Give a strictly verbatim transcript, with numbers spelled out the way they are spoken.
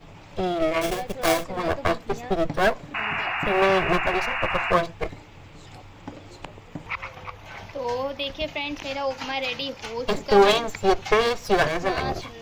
y la vida que está haciendo la parte espiritual tiene, me parece un poco fuerte। तो देखिए friends, मेरा उपमा ready हो चुका है। Estuve en siete ciudades del mundo।